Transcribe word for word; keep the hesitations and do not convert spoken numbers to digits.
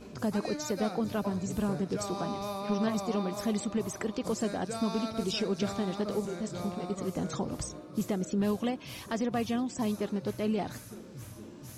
გადაკვეთისა და კონტრაბანდის ბრალდებებს უყენებს. ჟურნალისტი, რომელიც ხელისუფლების კრიტიკოსად და ცნობილი თბილისში ოჯახთან ერთად ორი ათას თხუთმეტი წლიდან ცხოვრობს. ის და მისი მეუღლე აზერბაიჯანულ საინტერნეტო ტელეარხ